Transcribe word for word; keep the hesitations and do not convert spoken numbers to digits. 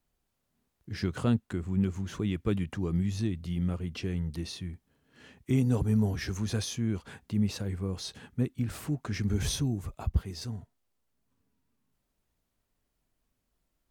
Je crains que vous ne vous soyez pas du tout amusé, dit Mary-Jane déçue. Énormément, je vous assure, dit Miss Ivors, mais il faut que je me sauve à présent.